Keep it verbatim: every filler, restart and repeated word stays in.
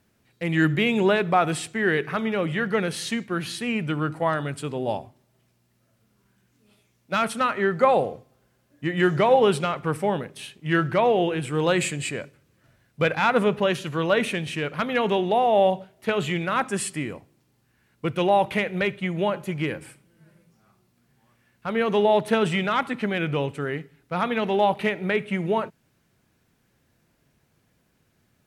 and you're being led by the Spirit, how many know you're going to supersede the requirements of the law? Now, it's not your goal. Your goal is not performance. Your goal is relationship. But out of a place of relationship, how many know the law tells you not to steal, but the law can't make you want to give? How many know the law tells you not to commit adultery, but how many know the law can't make you want?